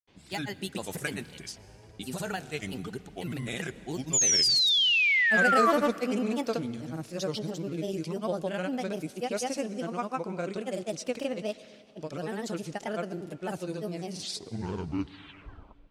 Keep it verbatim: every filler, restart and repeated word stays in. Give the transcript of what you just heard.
Cálpicos frentes. Infórmate en grupo mener punto es. Alrededor de los quinientos niños nacidos en dos mil veintiuno podrán beneficiarse de una nueva convocatoria del T E S que podrán solicitar dentro del plazo de un mes.